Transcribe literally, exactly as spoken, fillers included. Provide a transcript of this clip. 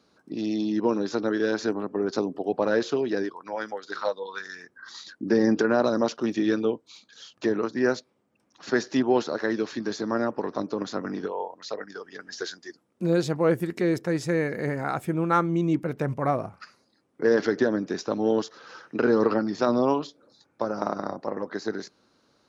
Y bueno, estas navidades hemos aprovechado un poco para eso. Ya digo, no hemos dejado de, de entrenar, además coincidiendo que los días festivos ha caído fin de semana, por lo tanto nos ha venido, nos ha venido bien en este sentido. Se puede decir que estáis eh, haciendo una mini pretemporada. Eh, efectivamente, estamos reorganizándonos para, para lo que es el